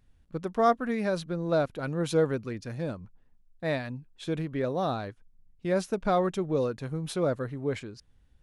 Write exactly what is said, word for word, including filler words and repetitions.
but the property has been left unreservedly to him, and, should he be alive, he has the power to will it to whomsoever he wishes.